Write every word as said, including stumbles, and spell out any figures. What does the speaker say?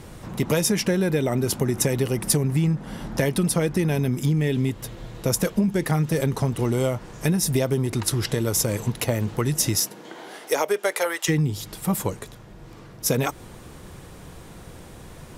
Die Pressestelle der Landespolizeidirektion Wien teilt uns heute in einem E-Mail mit, dass der Unbekannte ein Kontrolleur eines Werbemittelzustellers sei und kein Polizist. Er habe bei Carrie J nicht verfolgt. Seine